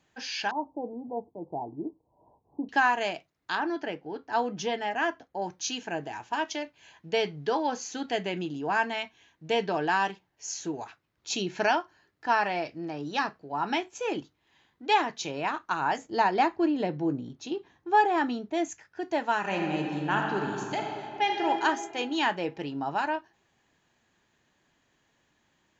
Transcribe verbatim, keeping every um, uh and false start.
șase mii de specialiști și care anul trecut au generat o cifră de afaceri de două sute de milioane de dolari S U A. Cifră care ne ia cu amețeli. De aceea, azi, la Leacurile Bunicii, vă reamintesc câteva remedii naturiste pentru astenia de primăvară